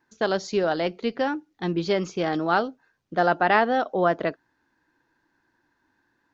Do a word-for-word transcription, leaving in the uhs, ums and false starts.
instal·lació elèctrica amb vigència anual de la parada o atracció.